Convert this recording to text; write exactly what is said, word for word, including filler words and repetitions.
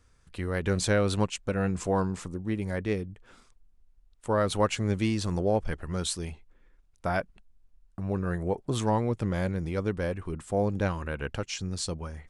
you, I don't say I was much better informed for the reading I did, for I was watching the V's on the wallpaper mostly. That, and wondering what was wrong with the man in the other bed who had fallen down at a touch in the subway.